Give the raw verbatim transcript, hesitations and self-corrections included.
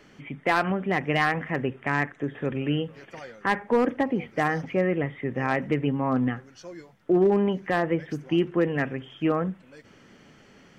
Visitamos la granja de Cactus Orly a corta distancia de la ciudad de Dimona, única de su tipo en la región,